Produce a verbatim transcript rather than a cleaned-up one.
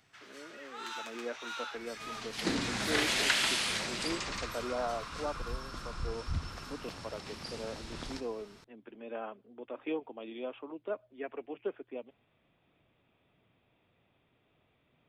la mayoría absoluta sería ciento setenta y seis, faltaría cuatro, cuatro votos para que fuera elegido en, en primera votación con mayoría absoluta, y ha propuesto efectivamente